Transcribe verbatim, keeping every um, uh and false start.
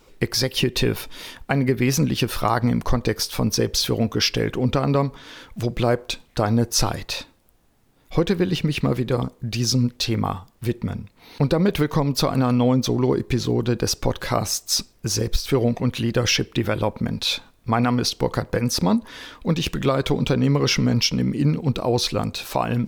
Executive einige wesentliche Fragen im Kontext von Selbstführung gestellt. Unter anderem, wo bleibt deine Zeit? Heute will ich mich mal wieder diesem Thema widmen. Und damit willkommen zu einer neuen Solo-Episode des Podcasts Selbstführung und Leadership Development. Mein Name ist Burkhard Benzmann und ich begleite unternehmerische Menschen im In- und Ausland, vor allem